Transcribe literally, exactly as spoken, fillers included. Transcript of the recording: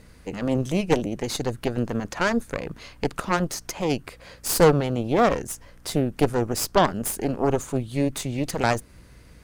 I mean, legally, they should have given them a time frame. It can't take so many years to give a response in order for you to utilize